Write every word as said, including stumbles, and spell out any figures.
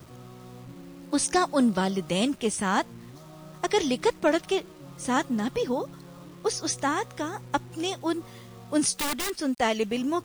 उसका उन वालिदैन के साथ, अगर लिखत पढ़त के साथ ना भी हो, उस उस्ताद का अपने उन उन स्टूडेंट्स, उन तालिब इल्मों